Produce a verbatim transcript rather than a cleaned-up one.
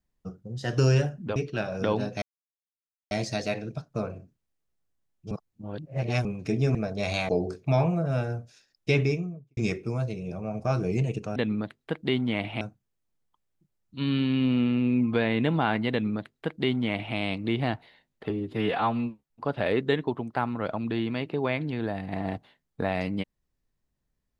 Ừ, cũng xa tươi á, Đúng, biết là đúng là thẻ xa sang đến Bắc rồi. Nhưng rồi. mà ra kiểu như mà nhà hàng phụ các món ờ, chế biến chuyên nghiệp luôn á thì ông ông có gợi ý này cho tôi. Gia đình mình thích đi nhà hàng. Ờ, Ừm, về nếu mà gia đình mình thích đi nhà hàng đi ha, thì thì ông có thể đến khu trung tâm rồi ông đi mấy cái quán như là là nhà